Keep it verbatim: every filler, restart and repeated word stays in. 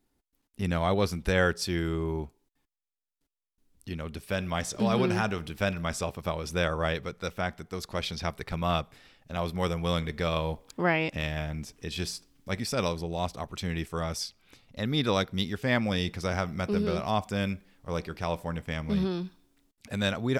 you know, I wasn't there to, you know, defend myself. Mm-hmm. Well, I wouldn't have had to have defended myself if I was there, right? But the fact that those questions have to come up, and I was more than willing to go. Right. And it's just, like you said, it was a lost opportunity for us and me to like meet your family, because I haven't met them mm-hmm. that often, or like your California family. Mm-hmm. And then we